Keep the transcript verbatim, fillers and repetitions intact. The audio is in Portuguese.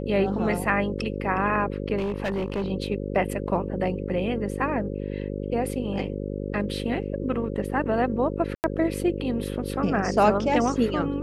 E aí Aham. começar a implicar, querer fazer que a gente peça conta da empresa, sabe? E assim, É. a bichinha é bruta, sabe? Ela é boa pra ficar perseguindo os É, funcionários. só Ela que não tem uma assim, ó, fama